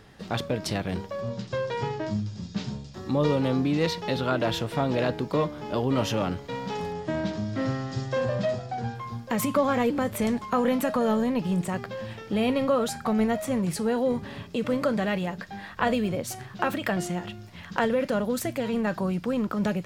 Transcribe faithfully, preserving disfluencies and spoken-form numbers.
aspertzearren. Modu honen bidez ez gara sofan geratuko egun osoan. Hasiko gara aipatzen haurrentzako dauden ekintzak. Lehenengoz, komendatzen dizuegu ipuin kontalariak. Adibidez, Afrikan zehar. Alberto Arguzek egindako ipuin kontaketa